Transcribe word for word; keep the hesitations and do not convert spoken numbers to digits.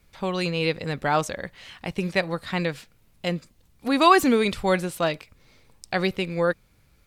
totally native in the browser. I think that we're kind of, and we've always been moving towards this, like, everything work